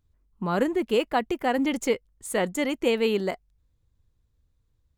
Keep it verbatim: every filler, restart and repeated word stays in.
மருந்துக்கே கட்டி கரைஞ்சிடுச்சு, சர்ஜரி தேவையில்ல.